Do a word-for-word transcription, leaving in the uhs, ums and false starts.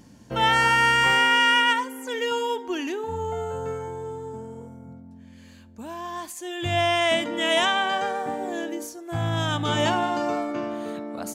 Вас люблю. Последняя весна моя.